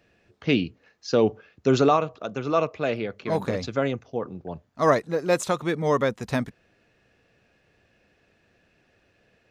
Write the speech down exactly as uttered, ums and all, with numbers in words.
P. So there's a lot of uh, there's a lot of play here, Kieran. Okay. It's a very important one. All right, let's talk a bit more about the temperature.